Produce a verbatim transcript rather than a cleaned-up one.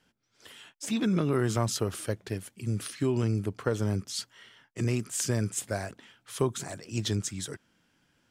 Stephen Miller is also effective in fueling the president's innate sense that folks at agencies are